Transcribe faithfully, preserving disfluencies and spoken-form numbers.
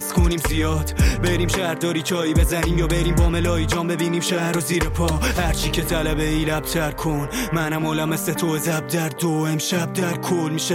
کنیم زیاد، بریم شهرداری چایی بزنیم یا بریم با ملایی جام ببینیم شهر رو زیر پا. هرچی که طلبه ای لبتر کن، منم عالم مثل تو زب در دو امشب در کل میشه